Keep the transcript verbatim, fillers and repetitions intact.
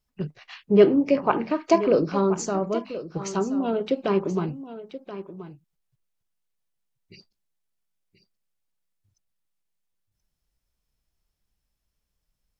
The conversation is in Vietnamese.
những cái khoảnh khắc chất lượng hơn so với cuộc sống trước đây của mình.